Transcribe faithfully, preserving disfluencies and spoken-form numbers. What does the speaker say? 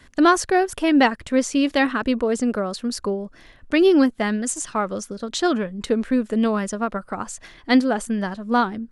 The Musgroves came back to receive their happy boys and girls from school, bringing with them Missus Harville's little children to improve the noise of Uppercross and lessen that of Lyme.